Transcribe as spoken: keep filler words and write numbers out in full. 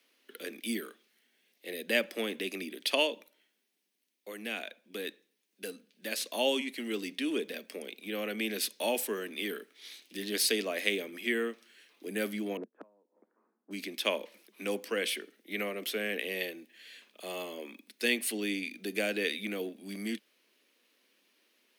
an ear. And at that point, they can either talk or not. But the that's all you can really do at that point. You know what I mean? It's offer an ear. They just say like, hey, I'm here. Whenever you want to talk, we can talk. No pressure. You know what I'm saying? And um, thankfully, the guy that, you know, we mutually